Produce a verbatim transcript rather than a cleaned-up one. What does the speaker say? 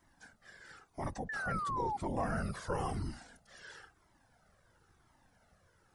Wonderful principles to learn from.